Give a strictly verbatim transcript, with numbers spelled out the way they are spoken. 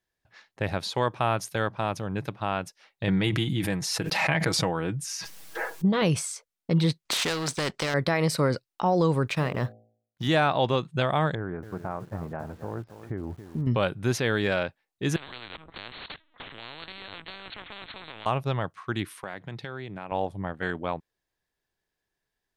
They have sauropods, theropods, ornithopods, and maybe even psittacosaurids. Nice. And just shows that there are dinosaurs all over China. Yeah, although there are areas without any dinosaurs, too. Mm. But this area isn't really the best quality of dinosaur fossils. A lot of them are pretty fragmentary, and not all of them are very well